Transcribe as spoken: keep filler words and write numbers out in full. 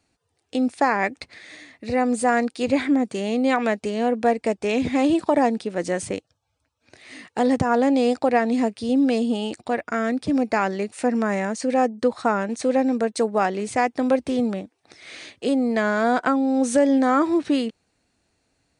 In fact, Ramzan की रहमतें, नेमतें और बरकतें हैं ही कुरान की वजह से। अल्लाह ताला ने कुरान हकीम में ही कुरान के मुतालिक फरमाया, सूरह दुखान सूरह नंबर चौवालीस आयत नंबर तीन में, इन्ना अंज़लनाहु फी